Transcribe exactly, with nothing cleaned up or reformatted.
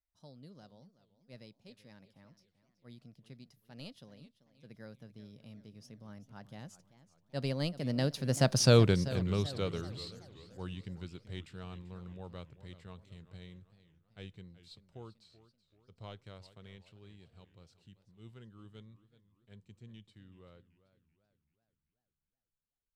whole new level, we have a Patreon account where you can contribute financially to the growth of the Ambiguously Blind podcast. There'll be a link in the notes for this episode and, and most others where you can visit Patreon, learn more about the Patreon campaign, how you can support the podcast financially and help us keep moving and grooving and continue to uh,